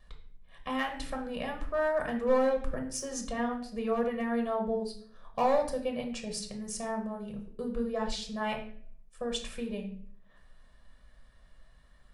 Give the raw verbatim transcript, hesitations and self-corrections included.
And from the emperor and royal princes down to the ordinary nobles, all took an interest in the ceremony of Ubuyashinai, first feeding.